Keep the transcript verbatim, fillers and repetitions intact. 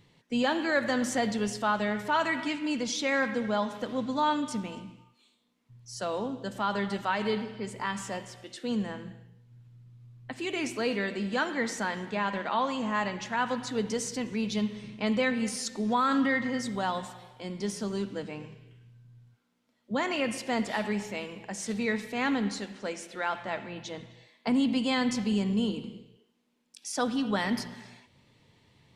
The younger of them said to his father, "Father, give me the share of the wealth that will belong to me." So the father divided his assets between them. A few days later, the younger son gathered all he had and traveled to a distant region, and there he squandered his wealth in dissolute living. When he had spent everything, a severe famine took place throughout that region, and he began to be in need. So he went